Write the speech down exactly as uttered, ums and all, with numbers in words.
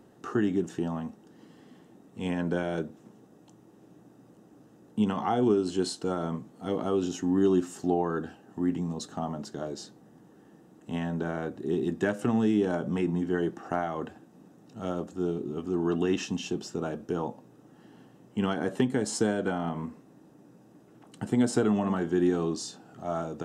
pretty good feeling. And uh, you know, I was just um, I, I was just really floored reading those comments, guys. And uh, it, it definitely uh, made me very proud of the of the relationships that I built. You know, I, I think I said um, I think I said in one of my videos uh, that